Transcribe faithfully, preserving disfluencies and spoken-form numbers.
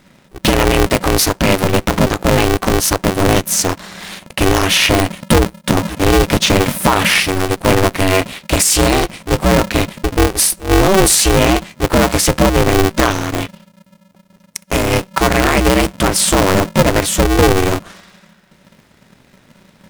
pienamente consapevoli, proprio da quella inconsapevolezza che nasce tutto, è lì che c'è il fascino di quello che, che si è, di quello che non si è, di quello che si può diventare. E correrai diretto al sole oppure verso il buio.